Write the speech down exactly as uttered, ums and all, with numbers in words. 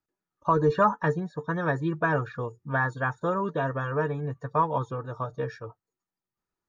پادشاه از این سخن وزیر برآشفت و از رفتار او در برابر این اتفاق آزرده خاطر شد.